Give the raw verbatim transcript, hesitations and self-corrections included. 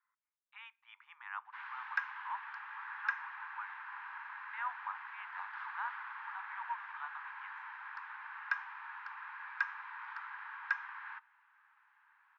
এই টিভি মেৰামতি কৰা মানুহজনক তেওঁ মাটিৰ দাগ লগা গোলাপী ৰঙৰ ফুলাটা পিন্ধি আছে।